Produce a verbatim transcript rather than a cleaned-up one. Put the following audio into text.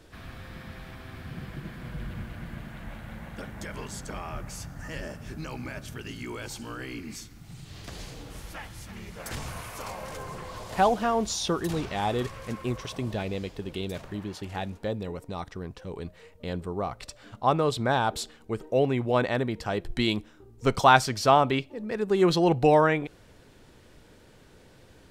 The Devil's Dogs. No match for the U S Marines. Hellhound certainly added an interesting dynamic to the game that previously hadn't been there with Nocturne, Toten, and Verrückt. On those maps, with only one enemy type being the classic zombie, admittedly it was a little boring.